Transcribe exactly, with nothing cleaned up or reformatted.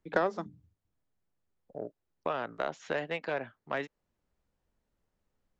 Em casa? Opa, dá certo, hein, cara? Mas